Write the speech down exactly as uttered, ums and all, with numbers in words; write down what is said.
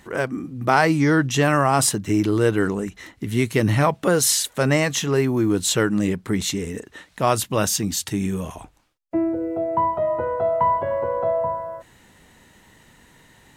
um, by your generosity, literally. If you can help us financially, we would certainly appreciate it. God's blessings to you all.